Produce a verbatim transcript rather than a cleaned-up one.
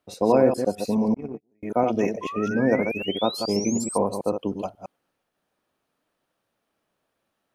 посылается всему миру при каждой очередной ратификации Римского статута.